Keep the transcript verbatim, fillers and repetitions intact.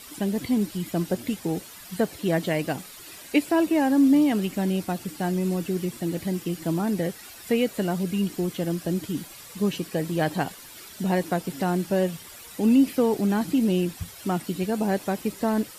संगठन की संपत्ति को जब्त किया जाएगा। इस साल के आरंभ में अमेरिका ने पाकिस्तान में मौजूद इस संगठन के कमांडर सैयद सलाहुद्दीन को चरमपंथी घोषित कर दिया था। भारत पाकिस्तान पर उन्नीस सौ उनासी में माफ कीजिएगा भारत पाकिस्तान